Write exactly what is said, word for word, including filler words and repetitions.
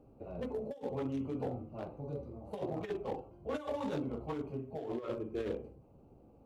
はい、で、ここをに行くと、はい、ポケットの。そう、ポケット。俺は王者の時はこれ結構言われてて、